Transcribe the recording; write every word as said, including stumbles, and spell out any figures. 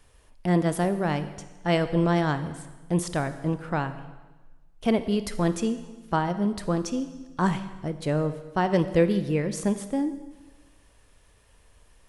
And as I write, I open my eyes and start and cry. Can it be twenty, five and twenty? Ay, by Jove, five and thirty years since then?